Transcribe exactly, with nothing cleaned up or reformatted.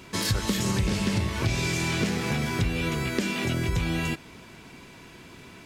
Touching me.